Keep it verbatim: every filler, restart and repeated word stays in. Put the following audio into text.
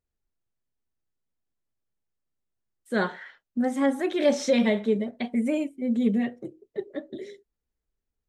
صح، بس حاساكي غشاها كده، احساسي كده.